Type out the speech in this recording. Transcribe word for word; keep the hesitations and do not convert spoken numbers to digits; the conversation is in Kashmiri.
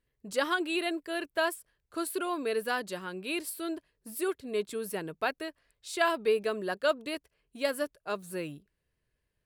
جہانگیرن کٔر تس خسرو مرزا جہانگیر سُنٛد زیُٹھ نیٚچُو زینہٕ پتہٕ شاہ بیگم لقب دِتھ یزتھ افضٲیی۔